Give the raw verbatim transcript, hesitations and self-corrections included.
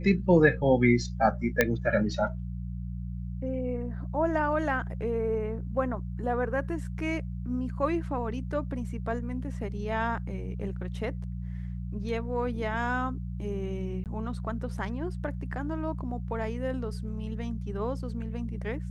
tipo de hobbies a ti te gusta realizar? Eh, hola, hola. Eh, bueno, la verdad es que mi hobby favorito principalmente sería eh, el crochet. Llevo ya eh, unos cuantos años practicándolo, como por ahí del dos mil veintidós, dos mil veintitrés.